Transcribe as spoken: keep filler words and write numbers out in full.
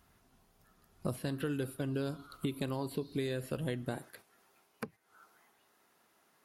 A central defender, he can also play as a right back.